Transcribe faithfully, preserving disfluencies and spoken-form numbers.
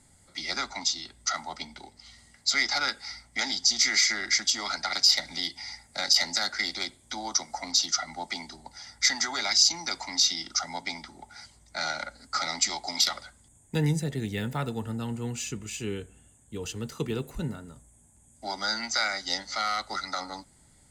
别的空气传播病毒，所以它的原理机制是是具有很大的潜力，呃，潜在可以对多种空气传播病毒，甚至未来新的空气传播病毒，呃，可能具有功效的。那您在这个研发的过程当中，是不是有什么特别的困难呢？我们在研发过程当中